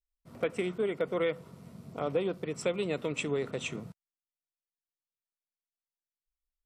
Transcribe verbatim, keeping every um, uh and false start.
По территории, которая дает представление о том, чего я хочу.